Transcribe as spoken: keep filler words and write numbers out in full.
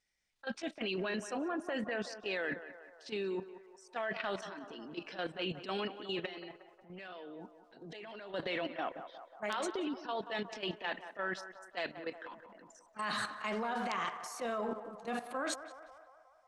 So Tiffany, when someone says they're scared to start house hunting because they don't even know, they don't know what they don't know, right. How do you help them take that first step with confidence? Uh, I love that. So the first